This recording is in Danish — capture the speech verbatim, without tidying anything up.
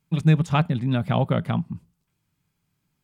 eller nede på tretten, eller de, der kan afgøre kampen.